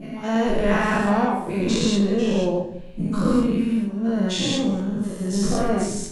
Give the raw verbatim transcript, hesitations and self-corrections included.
I have always knew, including the children of this place.